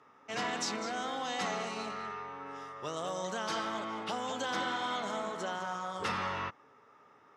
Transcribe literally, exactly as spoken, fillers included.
At your own way. Well, hold on, hold on, hold on.